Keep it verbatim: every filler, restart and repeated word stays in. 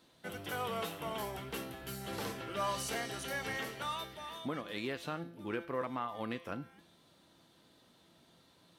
Bueno, egia esan, gure programa honetan,